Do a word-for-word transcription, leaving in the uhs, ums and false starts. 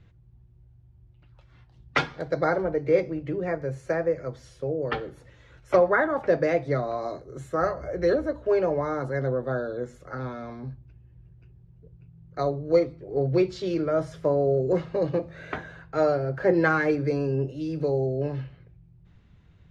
At the bottom of the deck, we do have the Seven of Swords. So right off the back, y'all, so there's a Queen of Wands in the reverse. Um, a, witch, a witchy, lustful, uh, conniving, evil